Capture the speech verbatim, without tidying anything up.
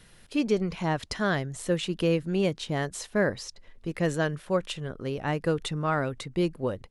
He didn't have time, so she gave me a chance first, because unfortunately I go tomorrow to Bigwood.